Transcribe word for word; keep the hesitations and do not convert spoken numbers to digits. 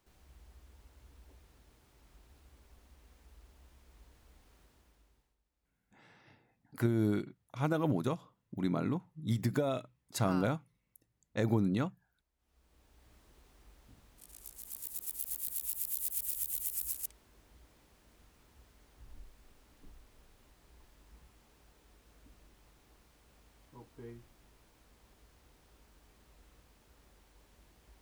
그 하나가 뭐죠? 우리말로? 이드가 자아인가요? 아. 에고는요? 오케이.